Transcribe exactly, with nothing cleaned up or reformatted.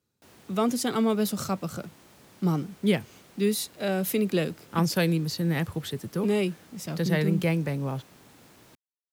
Want het zijn allemaal best wel grappige mannen. Ja. Dus uh, vind ik leuk. Anders zou je niet met z'n appgroep zitten, toch? Nee. Dat zou Tenzij het een gangbang was.